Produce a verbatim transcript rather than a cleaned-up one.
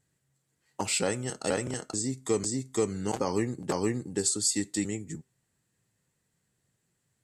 Enshagne a été choisi comme nom par une des sociétés chimiques du Brésil.